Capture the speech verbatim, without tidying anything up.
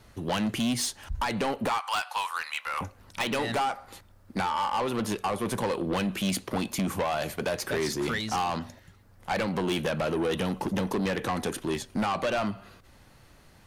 One Piece. I don't got Black Clover in me, bro. I don't Man. got. Nah, I was about to. I was about to call it One Piece point two five, but that's crazy. That's crazy. Um, I don't believe that, by the way. Don't don't clip me out of context, please. Nah, but um,